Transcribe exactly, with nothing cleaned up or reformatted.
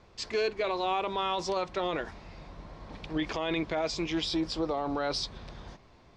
It's good, got a lot of miles left on her. Reclining passenger seats with armrests.